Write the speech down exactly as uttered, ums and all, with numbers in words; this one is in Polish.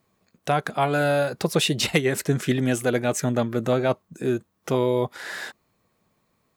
tak, ale to, co się dzieje w tym filmie z delegacją Dumbledora, to